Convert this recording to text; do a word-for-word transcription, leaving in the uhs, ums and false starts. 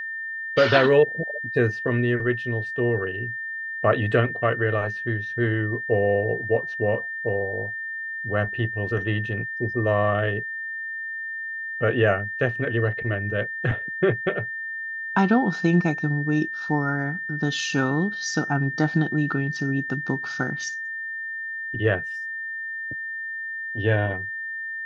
But they're all characters from the original story, but you don't quite realize who's who or what's what or where people's allegiances lie. But yeah, definitely recommend it. I don't think I can wait for the show, so I'm definitely going to read the book first. Yes. Yeah.